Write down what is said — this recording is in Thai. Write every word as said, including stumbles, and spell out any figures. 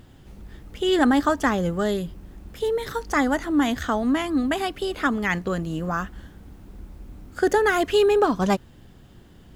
พี่ละไม่เข้าใจเลยเว้ยพี่ไม่เข้าใจว่าทำไมเขาแม่งไม่ให้พี่ทำงานตัวนี้วะคือเจ้านายพี่ไม่บอกอะไร